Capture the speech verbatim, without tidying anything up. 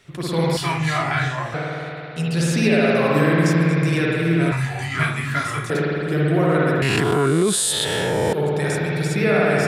på sånt som jag är intresserad av. Jag är liksom en idédriven människa, så att jag går väldigt mycket på lust och det som intresserar mig.